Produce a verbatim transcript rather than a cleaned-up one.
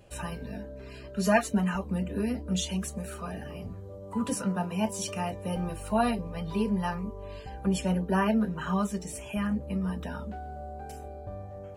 Feinde. Du salbst mein Haupt mit Öl und schenkst mir voll ein. Gutes und Barmherzigkeit werden mir folgen mein Leben lang und ich werde bleiben im Hause des Herrn immer da.